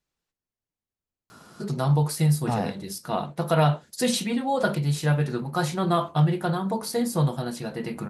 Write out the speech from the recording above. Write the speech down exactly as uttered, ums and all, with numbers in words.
あと南北戦争じゃないはい。ですか。だから、普通にシビルウォーだけで調べると昔のなアメリカ南北戦争の話が出てくる